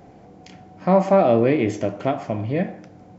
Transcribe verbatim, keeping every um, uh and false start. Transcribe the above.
how far away is The Club from here